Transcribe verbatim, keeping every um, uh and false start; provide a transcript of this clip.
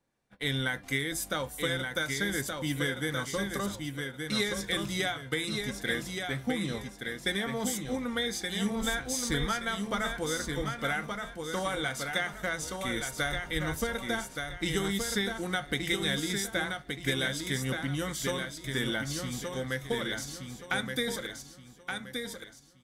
en la que esta oferta que se despide de nosotros y es el día veintitrés de junio. Tenemos un mes y una semana para poder comprar todas las cajas que están en oferta y yo hice una pequeña lista de las que en mi opinión son de las cinco mejores. Antes, antes